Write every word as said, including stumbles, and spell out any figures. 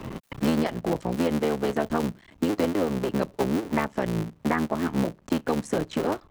Ghi nhận của phóng viên vê o vê Giao thông, những tuyến đường bị ngập úng đa phần đang có hạng mục thi công sửa chữa